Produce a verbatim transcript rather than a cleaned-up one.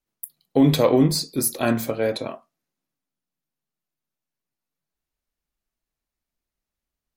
Unter uns ist ein Verräter.